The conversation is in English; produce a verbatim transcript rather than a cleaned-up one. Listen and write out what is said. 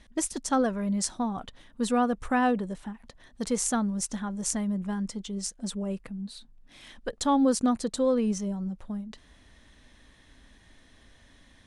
Mister Tulliver in his heart was rather proud of the fact that his son was to have the same advantages as Wakem's. But Tom was not at all easy on the point.